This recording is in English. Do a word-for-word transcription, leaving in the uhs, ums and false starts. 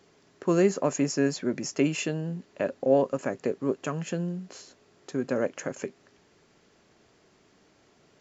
police officers will be stationed at all affected road junctions to direct traffic